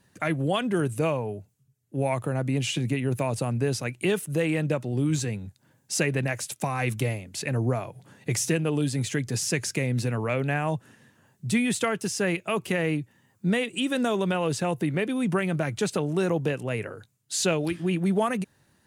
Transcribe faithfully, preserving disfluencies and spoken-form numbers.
I wonder, though, Walker, and I'd be interested to get your thoughts on this, like if they end up losing, say, the next five games in a row, extend the losing streak to six games in a row now, do you start to say, okay, may, even though LaMelo's healthy, maybe we bring him back just a little bit later? So we we, we want to